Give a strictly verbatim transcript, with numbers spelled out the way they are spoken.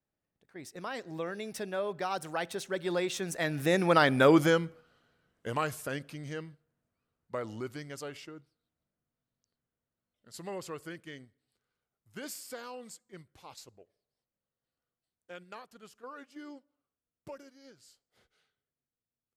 decrease? Am I learning to know God's righteous regulations, and then when I know them, am I thanking him by living as I should? And some of us are thinking, this sounds impossible. And not to discourage you, but it is.